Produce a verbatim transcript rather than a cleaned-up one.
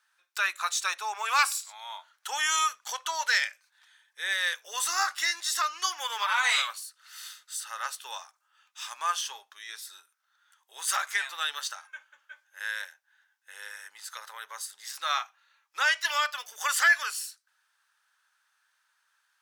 対勝ちたいと思います。ということで、えー、小沢健二さんのモノマネでございます、はい、さあラストは浜翔 ブイエス 小沢健となりました。えーえー、水川かたまりバスリスナー泣いてもらってもこれ最後です。